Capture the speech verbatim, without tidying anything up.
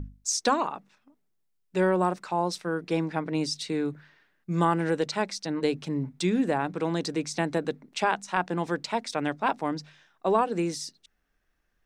stop. There are a lot of calls for game companies to monitor the text, and they can do that, but only to the extent that the chats happen over text on their platforms. A lot of these